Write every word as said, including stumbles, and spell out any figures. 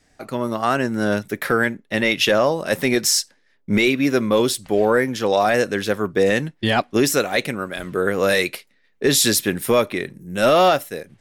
going on in the, the current N H L. I think it's maybe the most boring July that there's ever been. Yep. At least that I can remember. Like, it's just been fucking nothing.